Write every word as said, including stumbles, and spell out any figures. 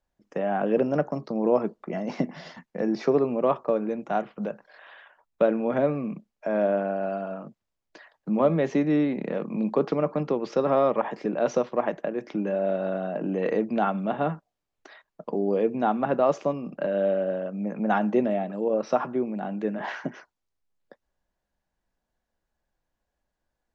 بتاع، غير ان انا كنت مراهق يعني الشغل المراهقة واللي انت عارفه ده. فالمهم آه المهم يا سيدي، من كتر ما انا كنت ببص لها، راحت للاسف راحت قالت ل... لابن عمها. وابن عمها ده اصلا آه من من عندنا، يعني هو صاحبي ومن عندنا.